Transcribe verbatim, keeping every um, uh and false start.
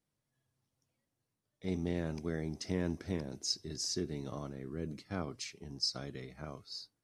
A man wearing tan pants is sitting on a red couch inside a house.